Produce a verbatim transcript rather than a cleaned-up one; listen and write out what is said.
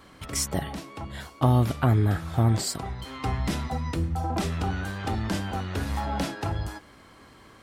Texter av Anna Hansson.